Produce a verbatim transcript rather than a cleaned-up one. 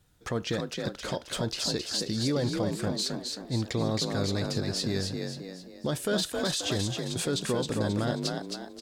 project at COP twenty-six, the U N conference in Glasgow later this year. My first question, so first Rob and then Matt,